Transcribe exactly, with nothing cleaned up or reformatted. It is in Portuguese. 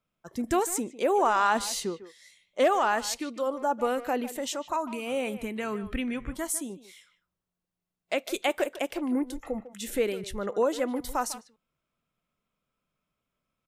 Então, assim, eu acho... Eu acho que o dono da banca ali fechou com alguém, entendeu? Imprimiu, porque, assim... É que é, é, que é muito diferente, mano. Hoje é muito fácil...